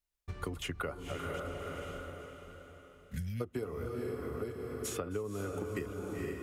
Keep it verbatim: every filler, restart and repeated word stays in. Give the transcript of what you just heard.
Колчака. Во-первых, соленая купель.